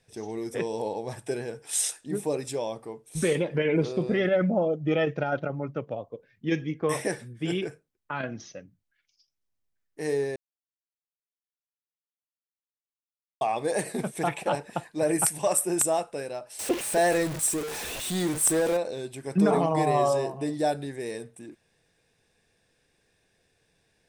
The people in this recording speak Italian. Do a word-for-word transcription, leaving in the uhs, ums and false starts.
Ti ho Eh, voluto mettere in fuorigioco. Bene, bene, lo Eh, scopriremo direi tra, tra molto poco. Io dico V. Hansen. e fame, perché la risposta esatta era Ferenc Hilzer, eh, giocatore ungherese No! degli anni venti.